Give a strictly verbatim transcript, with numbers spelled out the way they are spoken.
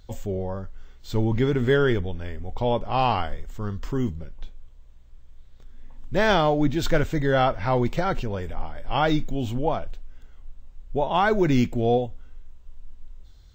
for, so we'll give it a variable name. We'll call it I for improvement. Now we just got to figure out how we calculate I. I equals what? Well, I would equal